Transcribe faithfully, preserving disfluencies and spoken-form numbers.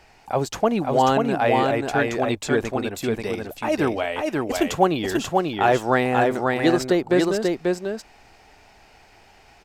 I was twenty-one. I, was twenty-one. I, I turned twenty-two. I, I think twenty-two. I think within a few either days. way, either way, it's been twenty years. It's been twenty years. I've ran, I've ran real estate business. Real estate business.